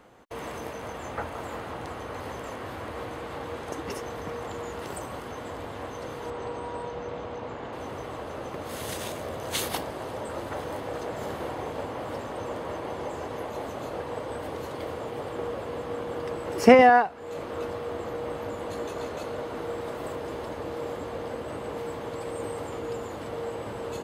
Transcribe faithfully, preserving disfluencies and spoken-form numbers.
xe